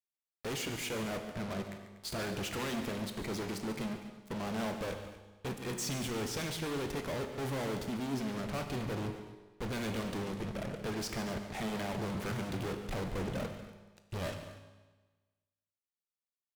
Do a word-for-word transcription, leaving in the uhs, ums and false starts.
they should have shown up and like started destroying things because they're just looking for Mon-El. But it, it seems really sinister where they take all, over all the T Vs and they want to talk to anybody, but then they don't do anything about it. They're just kind of hanging out waiting for him to get teleported up. Yeah.